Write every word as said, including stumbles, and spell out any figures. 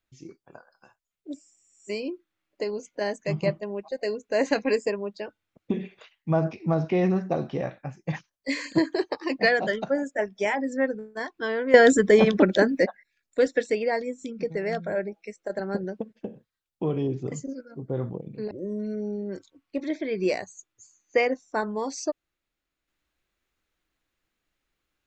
sí, la verdad. Sí, ¿te gusta escaquearte mucho? ¿Te gusta desaparecer mucho? Más que, más que eso, stalkear, así. Claro, también puedes stalkear, es verdad. Me había olvidado ese detalle importante. Puedes perseguir a alguien sin que te vea para ver qué está tramando. Por eso, Eso es una- súper bueno. una- Mm, ¿qué preferirías? ¿Ser famoso